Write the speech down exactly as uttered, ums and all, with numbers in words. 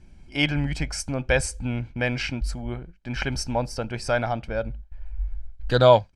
edelmütigsten und besten Menschen zu den schlimmsten Monstern durch seine Hand werden. Genau.